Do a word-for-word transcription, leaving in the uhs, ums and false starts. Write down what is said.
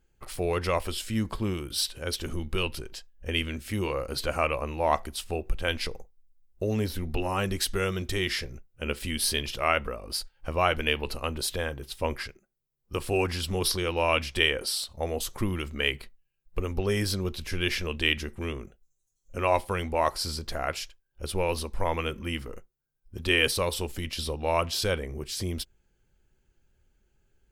Forge offers few clues as to who built it, and even fewer as to how to unlock its full potential. Only through blind experimentation and a few singed eyebrows have I been able to understand its function. The forge is mostly a large dais, almost crude of make, but emblazoned with the traditional Daedric rune. An offering box is attached, as well as a prominent lever. The dais also features a large setting which seems